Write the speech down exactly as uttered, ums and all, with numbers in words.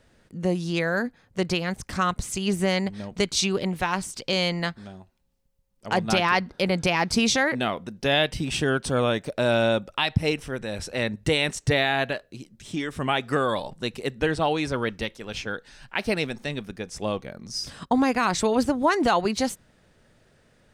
the year, the dance comp season nope. that you invest in no. a dad in a dad t-shirt? No, the dad t-shirts are like, uh, I paid for this and dance dad here for my girl. Like, it, there's always a ridiculous shirt. I can't even think of the good slogans. Oh my gosh. What was the one though? We just,